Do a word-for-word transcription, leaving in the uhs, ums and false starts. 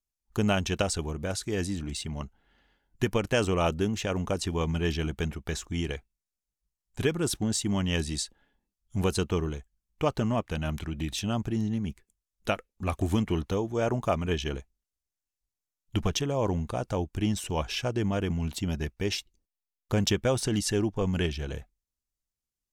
Când a încetat să vorbească, i-a zis lui Simon: depărtează-o la adânc și aruncați-vă mrejele pentru pescuire. Drept răspuns, Simon i-a zis: învățătorule, toată noaptea ne-am trudit și n-am prins nimic, dar la cuvântul tău voi arunca mrejele. După ce le-au aruncat, au prins o așa de mare mulțime de pești că începeau să li se rupă mrejele.